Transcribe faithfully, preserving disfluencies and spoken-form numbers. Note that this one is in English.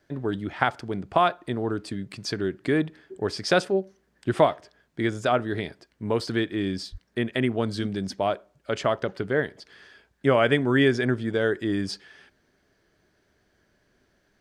where you have to win the pot in order to consider it good or successful, you're fucked because it's out of your hand. Most of it is in any one zoomed in spot, uh, chalked up to variance. You know, I think Maria's interview there is